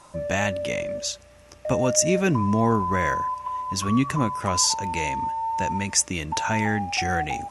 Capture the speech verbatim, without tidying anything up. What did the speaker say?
bad games. But what's even more rare is when you come across a game that makes the entire journey